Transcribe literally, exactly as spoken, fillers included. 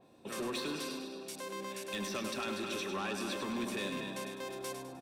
forces, and sometimes it just rises from within.